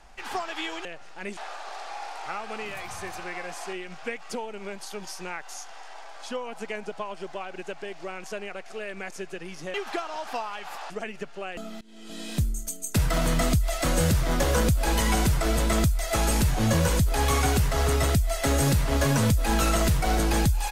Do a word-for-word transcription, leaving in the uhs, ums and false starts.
in front of you. And he's... How many aces are we going to see in big tournaments from Snacks? Sure, it's against a partial bye, but it's a big round, sending out a clear message that he's here. You've got all five. Ready to play.